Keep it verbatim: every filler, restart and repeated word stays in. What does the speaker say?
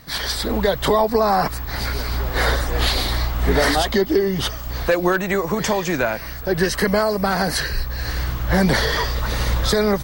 So we got twelve live. That's good news. That where did you? Who told you that? They just come out of the mines and sent in a